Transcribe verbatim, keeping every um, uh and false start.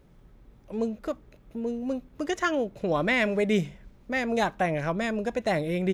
มึงก็มึงมึงมึงก็ช่างหัวแม่มึงไปดิแม่มึงอยากแต่งกับเขาแม่มึงก็ไปแต่งเองดิ